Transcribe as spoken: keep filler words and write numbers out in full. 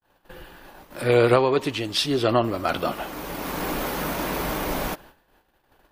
روابط جنسی زنان و مردان.